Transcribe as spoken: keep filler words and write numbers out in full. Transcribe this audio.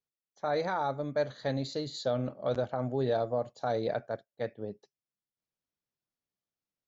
Tai haf yn berchen i Saeson oedd y rhan fwyaf o'r tai a dargedwyd.